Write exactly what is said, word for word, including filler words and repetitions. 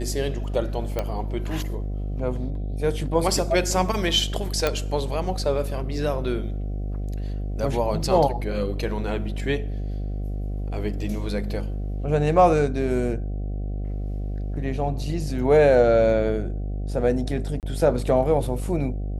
Les séries, du coup, t'as le temps de faire un peu tout, tu vois. J'avoue. Tu penses Moi, ça peut être sympa, mais je trouve que ça, je pense vraiment que ça va faire bizarre de d'avoir un truc euh, auquel on est habitué avec des nouveaux acteurs. J'en ai marre de, de... que les gens disent ouais, euh, ça va niquer le truc, tout ça, parce qu'en vrai, on s'en fout, nous.